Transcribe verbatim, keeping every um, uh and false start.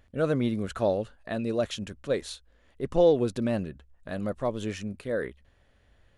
Another meeting was called, and the election took place. A poll was demanded, and my proposition carried.